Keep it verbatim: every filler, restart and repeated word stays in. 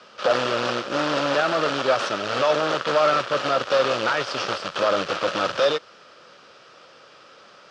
Там няма да мигасаме. Много натоварена пътна артерия, най-също натоварената пътна артерия.